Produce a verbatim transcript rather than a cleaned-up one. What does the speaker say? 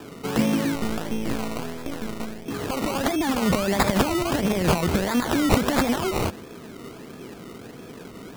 Ordenamiento de la tercera del programa institucional